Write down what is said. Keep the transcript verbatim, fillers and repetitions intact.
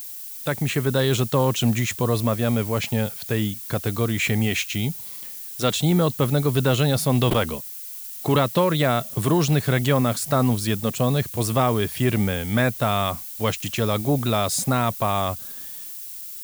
Tak mi się wydaje, że to, o czym dziś porozmawiamy, właśnie w tej kategorii się mieści. Zacznijmy od pewnego wydarzenia sądowego. Kuratoria w różnych regionach Stanów Zjednoczonych pozwały firmy Meta, właściciela Google'a, Snapa,